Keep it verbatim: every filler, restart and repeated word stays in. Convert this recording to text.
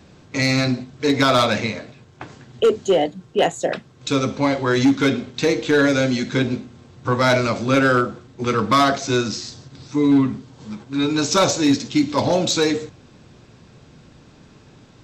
and it got out of hand. It did, yes, sir. To the point where you couldn't take care of them, you couldn't provide enough litter, litter boxes, food, the necessities to keep the home safe.